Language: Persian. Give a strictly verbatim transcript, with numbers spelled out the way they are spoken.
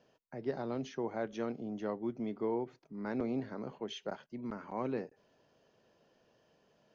اگه الان شوهرجان اینجا بود میگفت من و این همه خوشبختی محاله.